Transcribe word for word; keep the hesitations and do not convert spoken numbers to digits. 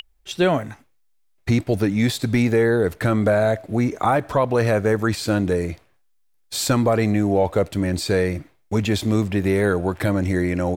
What you doing? People that used to be there have come back. We, I probably have every Sunday somebody new walk up to me and say, we just moved to the area. We're coming here. You know,